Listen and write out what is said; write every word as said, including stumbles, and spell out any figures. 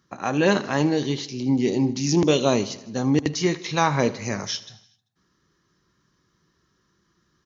alle eine Richtlinie in diesem Bereich, damit hier Klarheit herrscht.